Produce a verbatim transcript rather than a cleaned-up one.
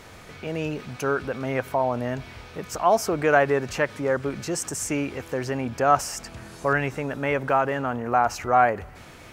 any dirt that may have fallen in. It's also a good idea to check the air boot just to see if there's any dust or anything that may have got in on your last ride.